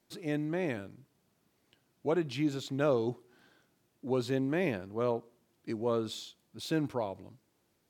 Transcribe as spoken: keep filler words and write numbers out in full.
in man. What did Jesus know was in man? Well, it was the sin problem.